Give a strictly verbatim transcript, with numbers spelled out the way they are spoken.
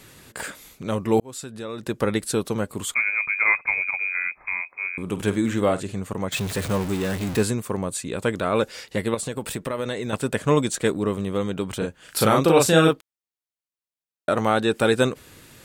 No, dlouho se dělaly ty predikce o tom, jak Rusko dobře využívá těch informačních technologií, nějakých dezinformací a tak dále, jak je vlastně jako připravené i na té technologické úrovni velmi dobře. Co nám to vlastně ale armádě tady ten